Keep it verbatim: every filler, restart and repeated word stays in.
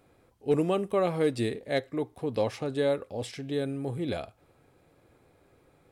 অনুমান করা হয় যে এক লক্ষ দশ হাজার অস্ট্রেলিয়ান মহিলা